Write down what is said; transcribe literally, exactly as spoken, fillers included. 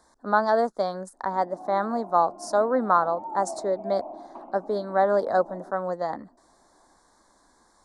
Among other things, I had the family vault so remodeled as to admit of being readily opened from within.